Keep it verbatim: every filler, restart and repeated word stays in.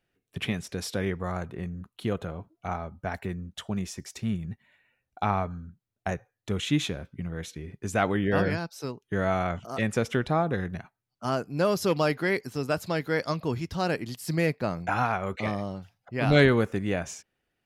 the chance to study abroad in Kyoto uh, back in twenty sixteen um, at Doshisha University. Is that where your oh, yeah, absolutely. your uh, uh, ancestor taught, or no? Uh, no, so my great so that's my great uncle. He taught at Ritsumeikan. Ah, okay. Uh, yeah, familiar with it. Yes.